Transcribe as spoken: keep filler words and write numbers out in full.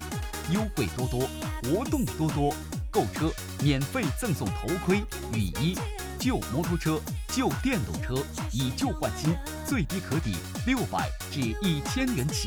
优惠多多，活动多多，购车免费赠送头盔、雨衣，旧摩托车、旧电动车以旧换新，最低可抵六百至一千元起。